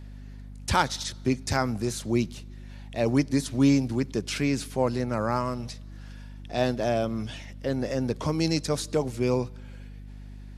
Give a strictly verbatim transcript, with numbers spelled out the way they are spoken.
touched big time this week uh, with this wind, with the trees falling around. And um, in, in the community of Stockville,